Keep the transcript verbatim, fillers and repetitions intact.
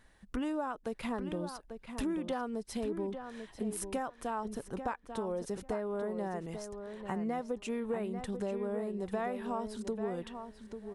blew out the candles, the candles threw down the table, down the table and skelped out and at the back door as if they were in earnest, and never drew rein till they were in the very heart of the wood.